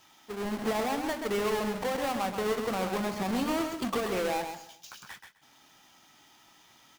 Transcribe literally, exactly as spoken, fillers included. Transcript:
La banda creó un coro amateur con algunos amigos y colegas.